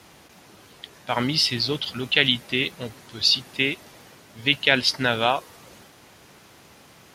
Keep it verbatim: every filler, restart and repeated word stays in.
Parmi ces autres localités on peut citer Vekalsnava.